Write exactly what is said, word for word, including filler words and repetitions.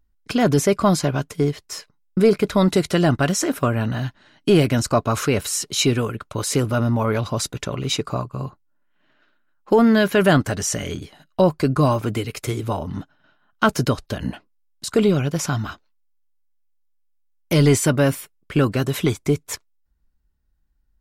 klädde sig konservativt, vilket hon tyckte lämpade sig för henne i egenskap av chefskirurg på Silver Memorial Hospital i Chicago. Hon förväntade sig och gav direktiv om att dottern skulle göra detsamma. Elizabeth pluggade flitigt.